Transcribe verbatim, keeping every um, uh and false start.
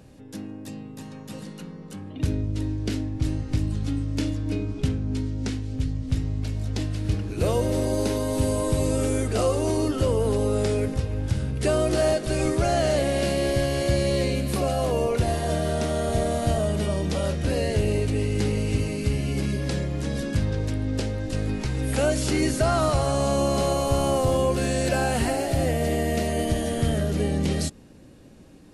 Lord, oh Lord, don't let the rain fall down on my baby, 'cause she's all that I have in this